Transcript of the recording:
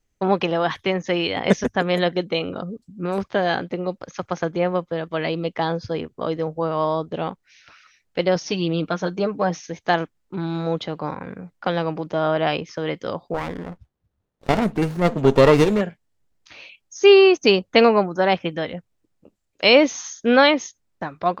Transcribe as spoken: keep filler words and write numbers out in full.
como que lo gasté enseguida. Eso es también lo que tengo. Me gusta, tengo esos pasatiempos, pero por ahí me canso y voy de un juego a otro. Pero sí, mi pasatiempo es estar mucho con, con la computadora y sobre todo jugando. Ah, ¿tienes una computadora gamer? Sí, sí, tengo computadora de escritorio. Es, no es tampoco